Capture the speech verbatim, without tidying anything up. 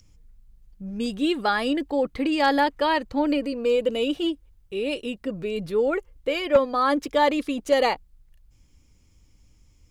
मिगी वाइन कोठड़ी आह्‌ला घर थ्होने दी मेद नेईं ही एह् इक बेजोड़ ते रोमांचकारी फीचर ऐ!